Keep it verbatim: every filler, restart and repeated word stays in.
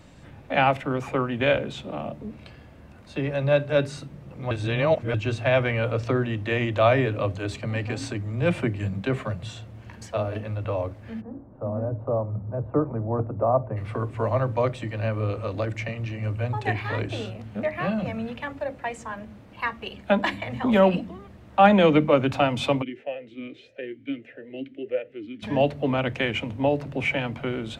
after thirty days. Uh, See, and that, that's, you know, just having a thirty day diet of this can make a significant difference uh, in the dog. Mm-hmm. So that's um, that's certainly worth adopting. For for a hundred bucks, you can have a, a life-changing event well, take happy. place. They're happy. Yeah. I mean, you can't put a price on happy and, and healthy. You know, I know that by the time somebody finds this, they've been through multiple vet visits, multiple medications, multiple shampoos,